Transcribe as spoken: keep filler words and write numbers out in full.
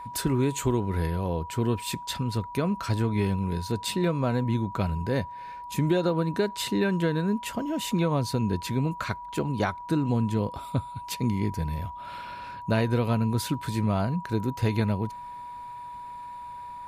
이틀 후에 졸업을 해요. 졸업식 참석 겸 가족여행을 해서 칠 년 만에 미국 가는데 준비하다 보니까 칠 년 전에는 전혀 신경 안 썼는데 지금은 각종 약들 먼저 챙기게 되네요. 나이 들어가는 거 슬프지만 그래도 대견하고